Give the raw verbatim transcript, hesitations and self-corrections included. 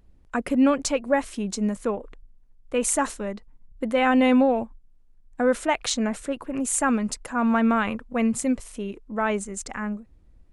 I could not take refuge in the thought. They suffered, but they are no more. A reflection I frequently summon to calm my mind when sympathy rises to anger.